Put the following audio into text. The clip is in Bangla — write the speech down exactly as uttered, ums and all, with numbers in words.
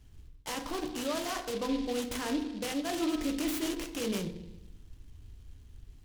এখন ইওলা এবং পৈঠান বেঙ্গালুরু থেকে সিল্ক কেনেন।